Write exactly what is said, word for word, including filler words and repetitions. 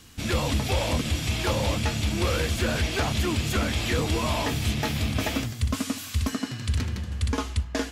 No more, no reason not to take you out.